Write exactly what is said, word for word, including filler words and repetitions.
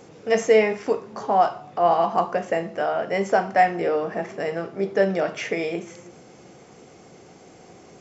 let's say food court or hawker centre then sometime they will have like you know return your trays